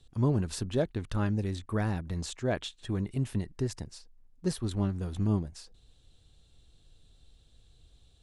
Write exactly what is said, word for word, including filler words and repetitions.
a moment of subjective time that is grabbed and stretched to an infinite distance. This was one of those moments.